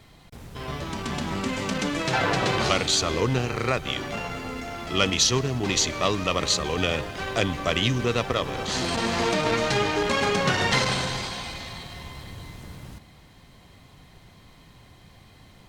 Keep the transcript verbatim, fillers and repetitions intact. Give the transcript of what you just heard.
Barcelona Ràdio, l'emissora municipal de Barcelona en període de proves.